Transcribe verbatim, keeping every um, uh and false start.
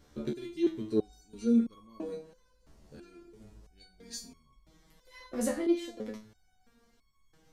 А Петриківку, то вже не дарма ми якби існуємо. А взагалі що тобі